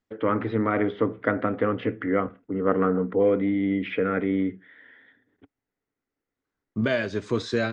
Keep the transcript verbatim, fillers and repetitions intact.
Certo, anche se magari questo cantante non c'è più, eh, quindi parlando un po' di scenari. Beh, se fosse